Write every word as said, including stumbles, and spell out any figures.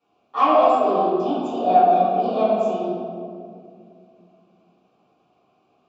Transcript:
I S A, D T L, and B M T.